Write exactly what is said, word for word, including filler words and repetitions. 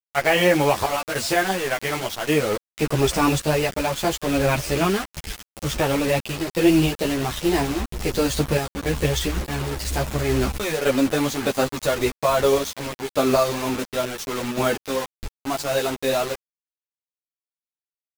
la calle, hemos bajado la persiana y de aquí no hemos salido. Y como estábamos todavía colapsados con lo de Barcelona, pues claro, lo de aquí no te lo, ni te lo imaginas, ¿no? Que todo esto pueda ocurrir, pero sí, realmente está ocurriendo. Y de repente hemos empezado a escuchar disparos, hemos visto al lado un hombre tirado en el suelo muerto, más adelante al